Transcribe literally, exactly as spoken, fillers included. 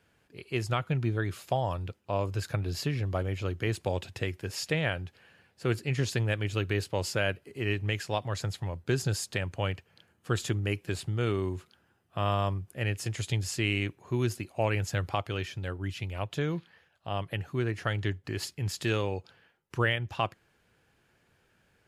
is not going to be very fond of this kind of decision by Major League Baseball to take this stand. So it's interesting that Major League Baseball said it, it makes a lot more sense from a business standpoint for us to make this move. Um, and it's interesting to see who is the audience and population they're reaching out to, um, and who are they trying to dis- instill brand pop.